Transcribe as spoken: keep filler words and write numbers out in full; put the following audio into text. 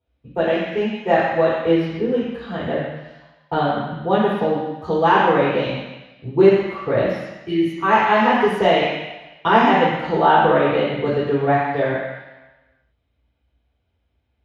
But I think that what is really kind of, um, wonderful collaborating with Chris is I I have to say, I haven't collaborated with a director